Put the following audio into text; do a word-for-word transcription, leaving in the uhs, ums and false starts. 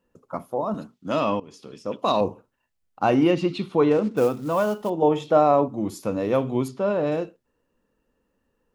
Cafona? Não, eu estou em São Paulo. Aí a gente foi andando, não era tão longe da Augusta, né? E Augusta é